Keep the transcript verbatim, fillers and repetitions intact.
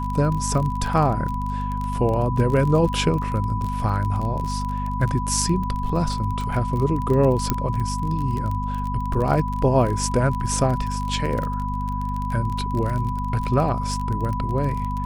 them some time, for there were no children in the fine house, and it seemed pleasant to have a little girl sit on his knee and a bright boy stand beside his chair. And when at last they went away,